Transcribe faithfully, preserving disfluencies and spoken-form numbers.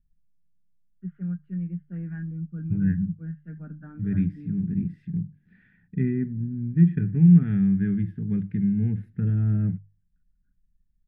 Stesse emozioni che stai vivendo in quel momento Vero. in cui stai guardando dal Verissimo, vivo. verissimo. E invece a Roma avevo visto qualche mostra